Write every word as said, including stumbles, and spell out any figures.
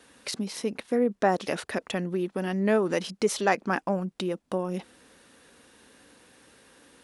Makes me think very badly of Captain Reed when I know that he disliked my own dear boy.